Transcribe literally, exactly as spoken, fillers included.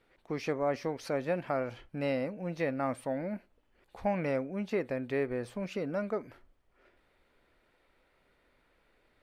구십아 속사전 할 내 운제 나송 콩내 운제 던제베 송시 능급